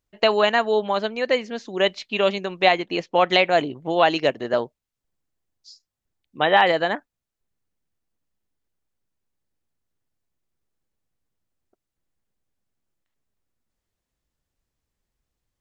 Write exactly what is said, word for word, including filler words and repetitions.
है वो है ना, वो मौसम नहीं होता जिसमें सूरज की रोशनी तुम पे आ जाती है, स्पॉटलाइट वाली, वो वाली कर देता वो। मजा आ जाता ना।